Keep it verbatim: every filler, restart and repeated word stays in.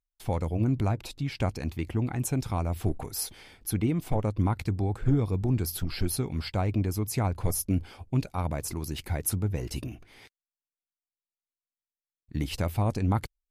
Forderungen bleibt die Stadtentwicklung ein zentraler Fokus. Zudem fordert Magdeburg höhere Bundeszuschüsse, um steigende Sozialkosten und Arbeitslosigkeit zu bewältigen. Lichterfahrt in Magdeburg.